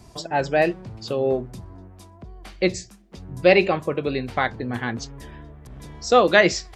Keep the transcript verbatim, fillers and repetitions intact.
as well, so it's very comfortable in fact in my hands. So guys,